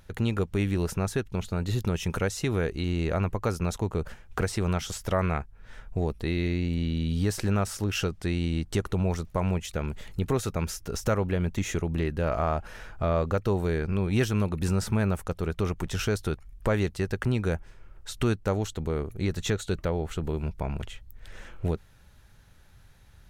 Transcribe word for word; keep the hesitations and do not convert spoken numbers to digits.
Книга появилась на свет, потому что она действительно очень красивая, и она показывает, насколько красива наша страна. Вот. И если нас слышат и те, кто может помочь, там, не просто там ста рублями, тысячу рублей, да, а, а готовые, ну, есть же много бизнесменов, которые тоже путешествуют. Поверьте, эта книга стоит того, чтобы, и этот человек стоит того, чтобы ему помочь. Вот.